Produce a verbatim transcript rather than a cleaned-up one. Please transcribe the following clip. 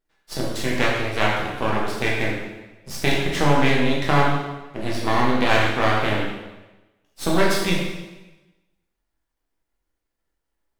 So two decades after the photo was taken, the State Patrol made me come, and his mom and dad brought him. So let's be